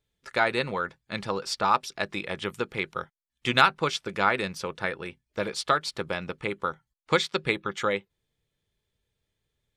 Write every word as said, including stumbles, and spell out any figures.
the guide inward until it stops at the edge of the paper. Do not push the guide in so tightly that it starts to bend the paper. Push the paper tray